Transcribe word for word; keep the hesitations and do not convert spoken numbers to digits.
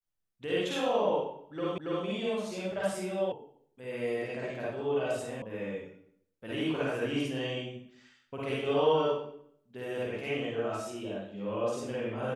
De hecho, lo, lo mío siempre ha sido eh, de caricaturas, eh, de películas de Disney, porque yo desde pequeño yo lo hacía. Yo siempre, mi madre